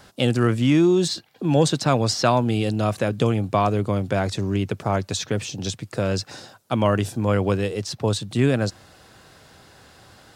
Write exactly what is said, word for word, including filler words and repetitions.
And the reviews, most of the time, will sell me enough that I don't even bother going back to read the product description just because I'm already familiar with what it's supposed to do. And as